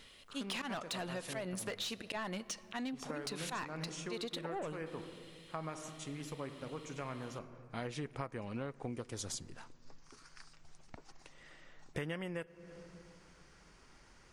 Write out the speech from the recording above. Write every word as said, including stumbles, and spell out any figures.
He cannot tell her friends that she began it, and in point of fact, did it all. 하마스 지휘소가 있다고 주장하면서 알시파 병원을 공격했었습니다. 베냐민 네